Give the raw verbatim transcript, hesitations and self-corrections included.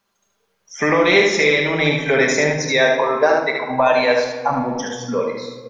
Florece en una inflorescencia colgante con varias a muchas flores.